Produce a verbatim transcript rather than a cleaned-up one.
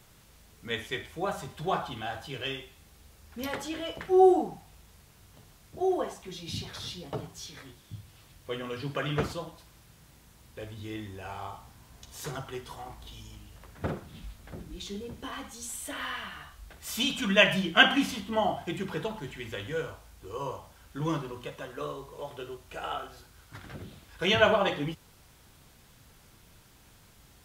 Mais cette fois, c'est toi qui m'as attiré. Mais attiré où? Où est-ce que j'ai cherché à t'attirer? Voyons, ne joue pas l'innocente. La vie est là, simple et tranquille. Mais je n'ai pas dit ça. Si, tu l'as dit, implicitement. Et tu prétends que tu es ailleurs, dehors, loin de nos catalogues, hors de nos cases. Rien à voir avec le mystère.